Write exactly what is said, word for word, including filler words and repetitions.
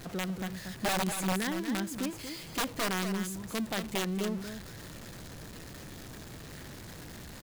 planta medicinal más bien, que estaremos compartiendo